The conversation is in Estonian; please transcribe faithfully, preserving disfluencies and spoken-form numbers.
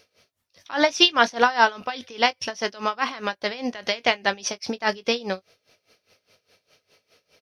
Alles viimasel ajal on Balti lätlased oma vähemate vendade edendamiseks midagi teinud.